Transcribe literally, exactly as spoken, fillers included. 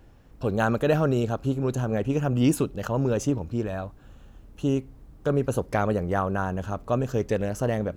ผลงานมันก็ได้เท่านี้ครับพี่ไม่รู้จะทำไงพี่ก็ทำดีที่สุดในคำว่ามืออาชีพของพี่แล้วพี่ก็มีประสบการณ์มาอย่างยาวนานนะครับก็ไม่เคยเจอนักแสดงแบบ